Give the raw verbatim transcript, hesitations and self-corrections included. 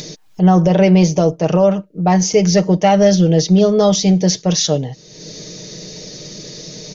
En el darrer mes del terror van ser executades unes mil nou-centes persones.